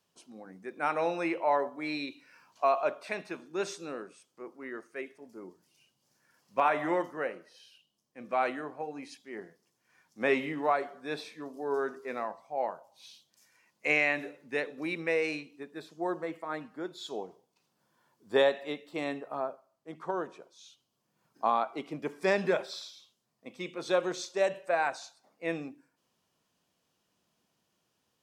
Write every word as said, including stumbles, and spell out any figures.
this morning, that not only are we uh, attentive listeners, but we are faithful doers. By your grace and by your Holy Spirit, may you write this, your word, in our hearts, and that we may, that this word may find good soil, that it can uh, encourage us, uh, it can defend us, and keep us ever steadfast in